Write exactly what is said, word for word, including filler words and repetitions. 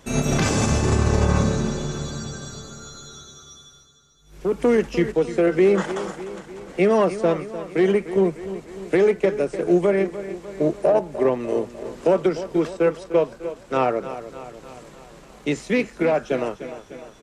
Putujući po Srbiji, imao sam priliku, prilike da se uverim u ogromnu podršku srpskog naroda i svih građana